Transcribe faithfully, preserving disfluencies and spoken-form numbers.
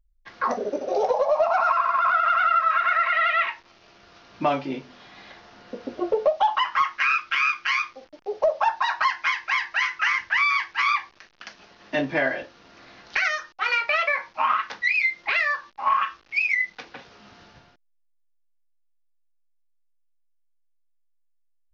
Monkey. And parrot.